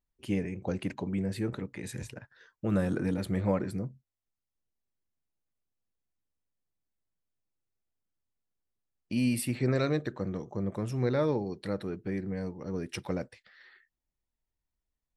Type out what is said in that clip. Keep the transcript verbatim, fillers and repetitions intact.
quiere, en cualquier combinación, creo que esa es la, una de, la- de las mejores, ¿no? Y sí, generalmente cuando, cuando consumo helado trato de pedirme algo, algo de chocolate.